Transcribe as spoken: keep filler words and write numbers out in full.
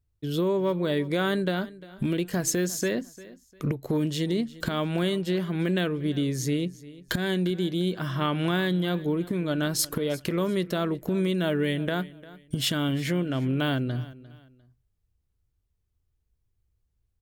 izooba bwa Uganda muri Kasese, Rukungiri, Kamwenje hamwe na Rubirizi, kandi riri aha mwanya gurikwingana square kilometer rukumi na rwenda nshanju na munana.